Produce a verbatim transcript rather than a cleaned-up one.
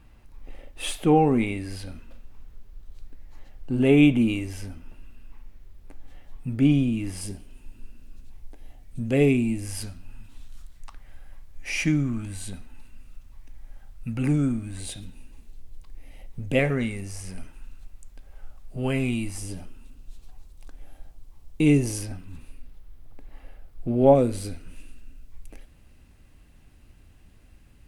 stories, ladies, bees, bays, shoes, blues, berries, ways, is, was.